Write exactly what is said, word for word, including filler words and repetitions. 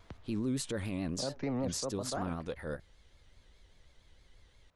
He loosed her hands and still smiled at her.